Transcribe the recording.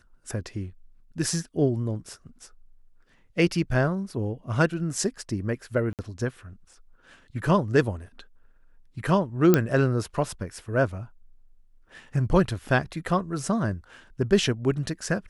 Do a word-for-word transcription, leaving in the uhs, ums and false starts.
said he. "This is all nonsense. Eighty pounds or a hundred and sixty makes very little difference. You can't live on it. You can't ruin Eleanor's prospects forever. In point of fact, you can't resign. The bishop wouldn't accept